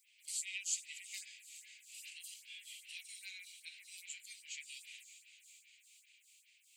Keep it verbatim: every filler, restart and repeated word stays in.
Feo significa no, no arreglar a los enfermos, sino